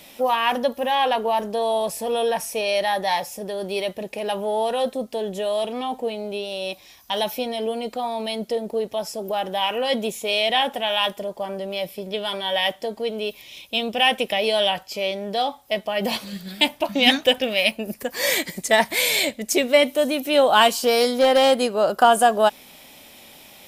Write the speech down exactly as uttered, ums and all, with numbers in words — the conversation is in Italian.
Guardo, però la guardo solo la sera adesso, devo dire, perché lavoro tutto il giorno, quindi alla fine l'unico momento in cui posso guardarlo è di sera, tra l'altro quando i miei figli vanno a letto, quindi in pratica io l'accendo e poi, dopo, Mhm. e poi mi Mhm. addormento. Cioè, ci metto di più a scegliere di co- cosa guardare.